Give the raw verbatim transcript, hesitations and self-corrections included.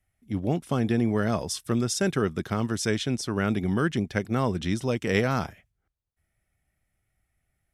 you won't find anywhere else from the center of the conversation surrounding emerging technologies like A I.